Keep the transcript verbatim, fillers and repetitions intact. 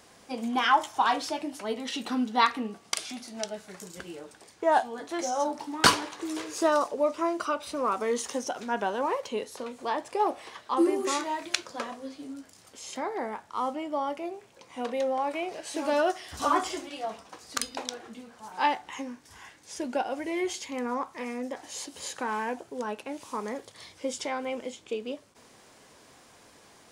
And now, five seconds later, she comes back and shoots another freaking video. Yeah. So let's just, go. Come on, let's do this. So, we're playing Cops and Robbers because my brother wanted to. So, let's go. I'll Ooh, be should I do a collab with you? Sure. I'll be vlogging. He'll be vlogging. So, no, go. Watch the video. So, we can do a collab. Alright, hang on. So, go over to his channel and subscribe, like, and comment. His channel name is J B